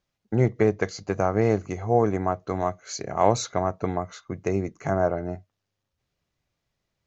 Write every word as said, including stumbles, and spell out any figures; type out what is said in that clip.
Nüüd peetakse teda veelgi hoolimatumaks ja oskamatumaks kui David Cameroni.